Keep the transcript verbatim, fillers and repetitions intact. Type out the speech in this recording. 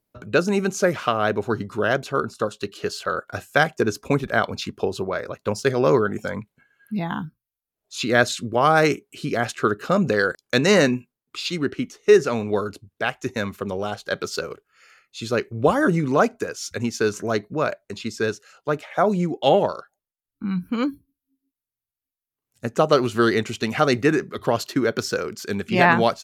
doesn't even say hi before he grabs her and starts to kiss her. A fact that is pointed out when she pulls away. Like, don't say hello or anything. Yeah. She asks why he asked her to come there. And then she repeats his own words back to him from the last episode. She's like, why are you like this? And he says, like what? And she says, like how you are. Mm-hmm. I thought that was very interesting how they did it across two episodes. And if you yeah. haven't watched